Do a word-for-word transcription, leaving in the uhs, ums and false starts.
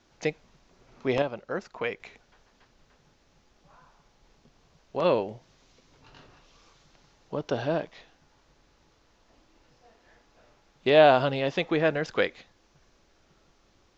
I think we have an earthquake. Whoa. What the heck? Yeah, honey, I think we had an earthquake.